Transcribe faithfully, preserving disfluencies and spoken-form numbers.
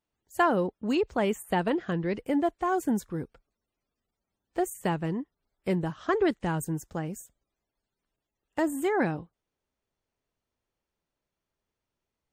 So we place seven hundred in the thousands group. The seven in the hundred thousands place, a zero.